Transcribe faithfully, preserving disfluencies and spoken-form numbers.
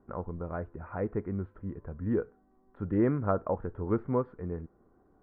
auch im Bereich der Hightech-Industrie etabliert. Zudem hat auch der Tourismus in den